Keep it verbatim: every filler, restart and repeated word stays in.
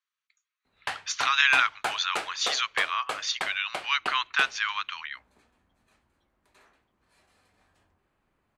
Stradella composa au moins six opéras ainsi que de nombreux cantates et oratorios.